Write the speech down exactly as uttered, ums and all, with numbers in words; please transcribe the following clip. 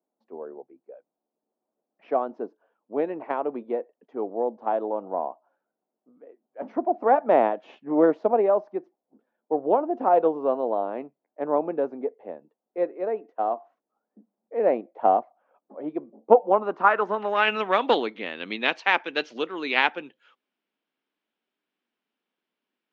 story will be good. Sean says, when and how do we get to a world title on Raw? A triple threat match where somebody else gets, where one of the titles is on the line and Roman doesn't get pinned. It it ain't tough. It ain't tough. He can put one of the titles on the line in the Rumble again. I mean, that's happened. That's literally happened